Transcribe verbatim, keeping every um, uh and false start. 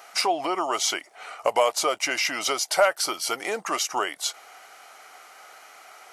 financial literacy about such issues as taxes and interest rates.